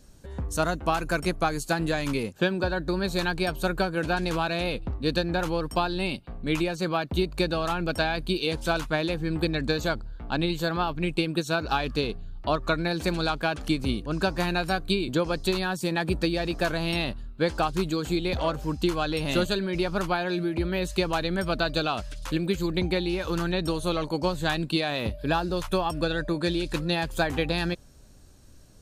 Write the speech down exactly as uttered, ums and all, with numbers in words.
सरहद पार करके पाकिस्तान जाएंगे। फिल्म गदर टू में सेना के अफसर का किरदार निभा रहे जितेंद्र बोरपाल ने मीडिया से बातचीत के दौरान बताया कि एक साल पहले फिल्म के निर्देशक अनिल शर्मा अपनी टीम के साथ आए थे और कर्नल से मुलाकात की थी। उनका कहना था कि जो बच्चे यहाँ सेना की तैयारी कर रहे हैं वे काफी जोशीले और फुर्ती वाले हैं। सोशल मीडिया पर वायरल वीडियो में इसके बारे में पता चला। फिल्म की शूटिंग के लिए उन्होंने दो सौ लड़कों को साइन किया है। फिलहाल दोस्तों, आप गदर टू के लिए कितने एक्साइटेड हैं हमें